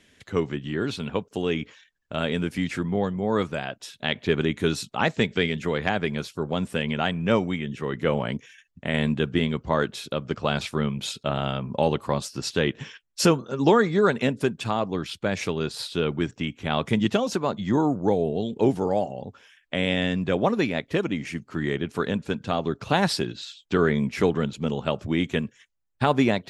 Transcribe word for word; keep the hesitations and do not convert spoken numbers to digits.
COVID years, and hopefully uh, in the future, more and more of that activity, because I think they enjoy having us for one thing, and I know we enjoy going and uh, being a part of the classrooms um, all across the state. So, Lori, you're an infant toddler specialist uh, with DeKalb. Can you tell us about your role overall and uh, one of the activities you've created for infant toddler classes during Children's Mental Health Week, and how the activity